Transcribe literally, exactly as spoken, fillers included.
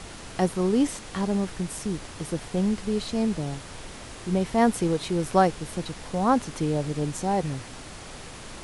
as the least atom of conceit is a thing to be ashamed of. You may fancy what she was like with such a quantity of it inside her.